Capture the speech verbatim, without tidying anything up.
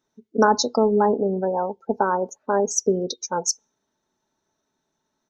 Magical Lightning Rail provides high-speed transport.